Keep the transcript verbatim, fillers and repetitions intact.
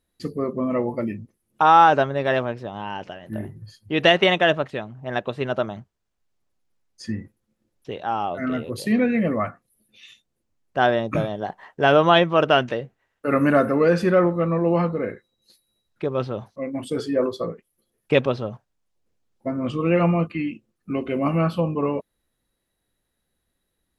se puede poner agua caliente. Ah, también de calefacción. Ah, también, también. Sí, sí. Y ustedes tienen calefacción en la cocina también. Sí. Sí, ah, ok, En la ok. cocina y en el baño. Está bien, está bien. La, las dos más importantes. Pero mira, te voy a decir algo que no lo vas a creer. ¿Qué pasó? O no sé si ya lo sabéis. ¿Qué pasó? Cuando nosotros llegamos aquí, lo que más me asombró